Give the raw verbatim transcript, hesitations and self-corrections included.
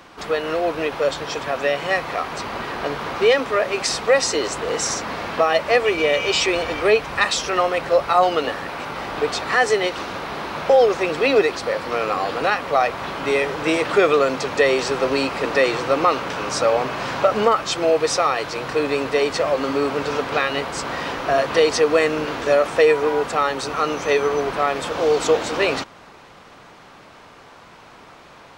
when an ordinary person should have their hair cut. And the emperor expresses this by every year issuing a great astronomical almanac, which has in it all the things we would expect from an almanac, like the, the equivalent of days of the week and days of the month and so on, but much more besides, including data on the movement of the planets, uh, data when there are favourable times and unfavourable times for all sorts of things.